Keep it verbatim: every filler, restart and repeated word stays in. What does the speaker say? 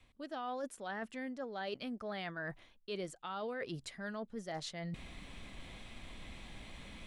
With all its laughter and delight and glamour, it is our eternal possession.